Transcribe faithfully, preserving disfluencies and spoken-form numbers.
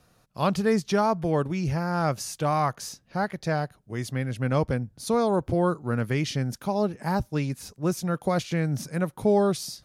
On today's job board, we have stocks, Hack Attack, Waste Management Open, Soil Report, renovations, college athletes, listener questions, and of course,